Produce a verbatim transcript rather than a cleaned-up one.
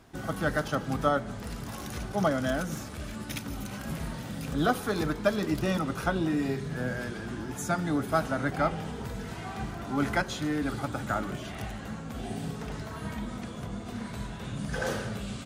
نحط فيها كاتشب موتارد ومايونيز. اللفه اللي بتطل الايدين وبتخلي السمنه والفات للركب، والكاتشه اللي بتحط على الوجه.